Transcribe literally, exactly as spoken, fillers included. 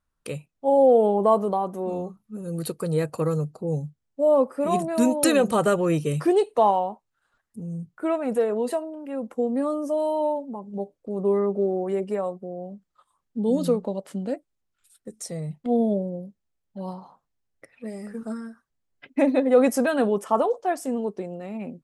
어, 나도, 어, 나도. 무조건 예약 걸어놓고, 와, 이게 눈 뜨면 그러면, 바다 보이게. 그니까. 음, 그러면 이제 오션뷰 보면서 막 먹고 놀고 얘기하고. 너무 좋을 음, 것 같은데? 그치. 어. 와. 그래, 그, 아, 여기 주변에 뭐 자전거 탈 수 있는 것도 있네.